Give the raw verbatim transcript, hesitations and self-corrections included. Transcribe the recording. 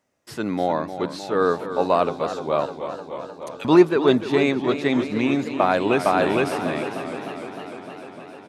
and more would serve a lot of us well. I believe that when James, what James means by, listen, by listening